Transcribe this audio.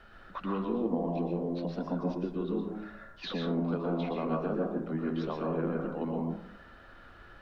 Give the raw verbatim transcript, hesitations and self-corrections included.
beaucoup d'oiseaux, environ cent cinquante espèces d'oiseaux qui sont présents sur la réserve et qu'on peut y observer euh, librement.